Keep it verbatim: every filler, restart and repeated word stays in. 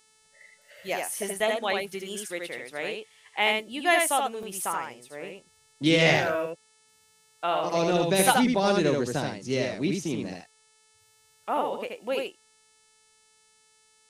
Yes, his then wife Denise Richards, right? And you guys saw the movie Signs, right? Yeah. So, oh, oh no, Bex, we bonded over Signs. Yeah, we've seen that. Oh, okay. Wait.